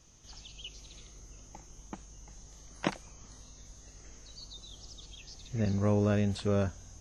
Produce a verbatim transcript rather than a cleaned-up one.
You then roll that into a